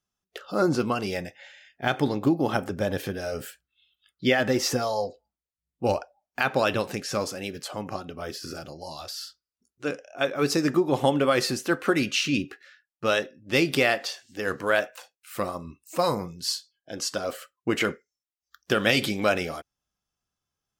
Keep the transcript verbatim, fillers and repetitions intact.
tons of money. And Apple and Google have the benefit of, yeah, they sell, well, Apple I don't think sells any of its HomePod devices at a loss. The I, I would say the Google Home devices, they're pretty cheap, but they get their breadth from phones and stuff, which are they're making money on.